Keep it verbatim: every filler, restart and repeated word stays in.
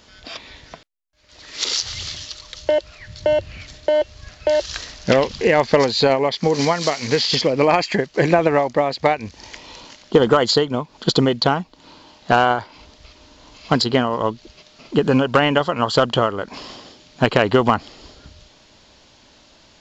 Well, the old fella's uh, lost more than one button. This is just like the last trip, another old brass button. Give a great signal, just a mid-tone. Uh, once again, I'll, I'll get the brand off it and I'll subtitle it. Okay, good one.